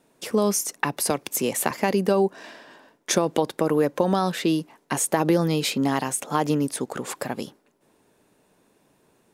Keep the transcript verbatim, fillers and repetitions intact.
rýchlosť absorpcie sacharidov, čo podporuje pomalší a stabilnejší nárast hladiny cukru v krvi.